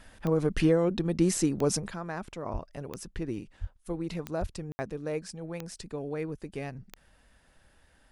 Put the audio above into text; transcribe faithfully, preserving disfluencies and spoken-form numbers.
However, Piero de' Medici wasn't come after all, and it was a pity, for we'd have left him neither legs nor wings to go away with again.